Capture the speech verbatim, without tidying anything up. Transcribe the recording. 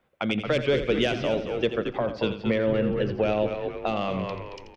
I mean, Frederick, but yes, all different parts of Maryland as well. Um,